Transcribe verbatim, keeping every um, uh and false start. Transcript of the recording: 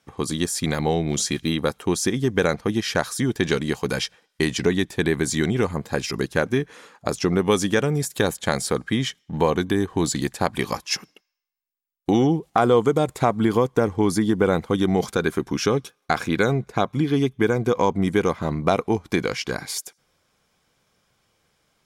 حوزه سینما و موسیقی و توسعه برندهای شخصی و تجاری خودش اجرای تلویزیونی را هم تجربه کرده، از جمله بازیگرانی است که از چند سال پیش وارد حوزه تبلیغات شد. او علاوه بر تبلیغات در حوزه برندهای مختلف پوشاک، اخیراً تبلیغ یک برند آب میوه را هم بر عهده داشته است.